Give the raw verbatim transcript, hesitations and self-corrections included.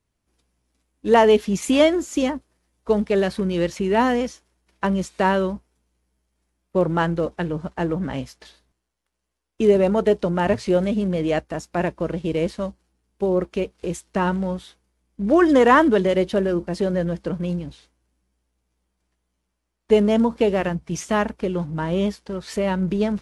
la deficiencia con que las universidades han estado formando a los, a los maestros. Y debemos de tomar acciones inmediatas para corregir eso, porque estamos vulnerando el derecho a la educación de nuestros niños. Tenemos que garantizar que los maestros sean bien